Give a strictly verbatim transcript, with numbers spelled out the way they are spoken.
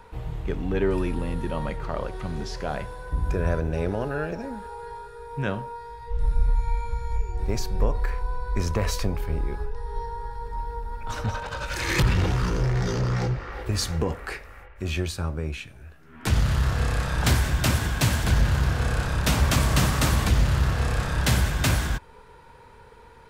It literally landed on my car like from the sky. Did it have a name on it or anything? No. This book is destined for you. This book is your salvation.